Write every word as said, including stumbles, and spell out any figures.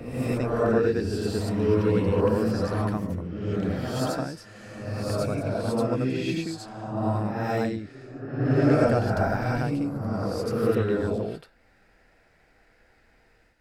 I think part of it is just enjoying the work as I come from exercise. So I think that's one of the issues. Um, I really got into backpacking when I was thirty years old.